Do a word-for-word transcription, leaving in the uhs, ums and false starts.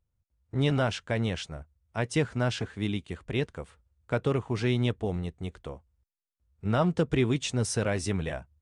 Не наш, конечно, а тех наших великих предков, которых уже и не помнит никто. Нам-то привычна сыра земля,